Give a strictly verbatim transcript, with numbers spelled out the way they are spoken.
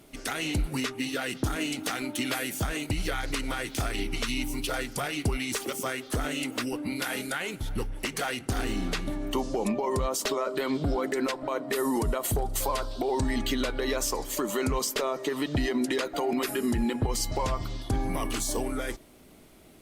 Time with the eye time until I find the yard in my time. Even drive by police to fight crime. Vote nine nine, look the guy time. To bumbo rascal them boy they not bad the road a fuck fat. But real killer they are so frivolous talk. Every day them they a town with them in the bus park. Map sound like